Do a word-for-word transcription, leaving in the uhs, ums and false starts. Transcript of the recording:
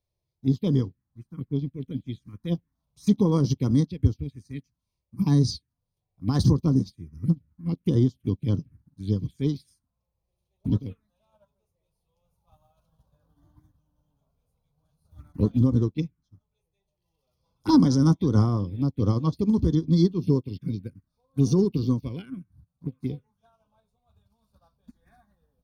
Isso é meu. Isso é uma coisa importantíssima. Até psicologicamente a pessoa se sente mais, mais fortalecida. Né? Acho que é isso que eu quero dizer a vocês. O nome do quê? Ah, mas é natural, é natural. Nós estamos no período... E dos outros candidatos? Dos outros não falaram? Por quê?